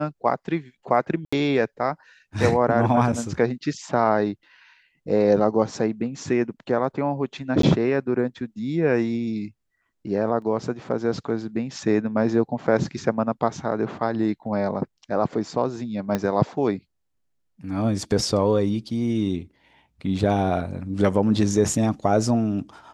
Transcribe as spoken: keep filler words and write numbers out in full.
quatro e meia, tá? Que é o horário mais ou menos Nossa. que a gente sai. É, ela gosta de sair bem cedo, porque ela tem uma rotina cheia durante o dia e, e ela gosta de fazer as coisas bem cedo, mas eu confesso que semana passada eu falhei com ela. Ela foi sozinha, mas ela foi. Não, esse pessoal aí que, que já, já vamos dizer assim, é quase um,